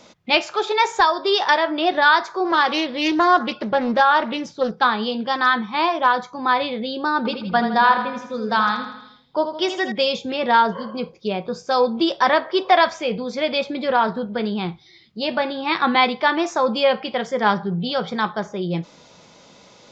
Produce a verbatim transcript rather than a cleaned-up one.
Next question है, Saudi अरब ने राजकुमारी रीमा बित बंदार बिन सुल्तान, ये इनका नाम है, राजकुमारी रीमा बित बंदार बिन सुल्तान को किस देश में राजदूत नियुक्त किया है? तो सऊदी अरब की तरफ से दूसरे देश में जो राजदूत बनी है, ये बनी है अमेरिका में, सऊदी अरब की तरफ से राजदूत। बी ऑप्शन आपका सही है।